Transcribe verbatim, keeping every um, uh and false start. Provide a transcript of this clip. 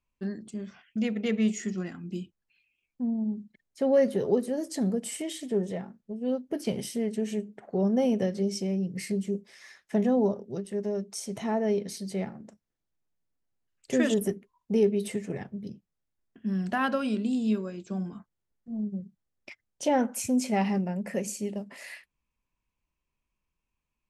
嗯，就是劣劣币驱逐良币。嗯，就我也觉得，我觉得整个趋势就是这样。我觉得不仅是就是国内的这些影视剧，反正我我觉得其他的也是这样的，就确实，是这劣币驱逐良币。嗯，大家都以利益为重嘛。嗯，这样听起来还蛮可惜的。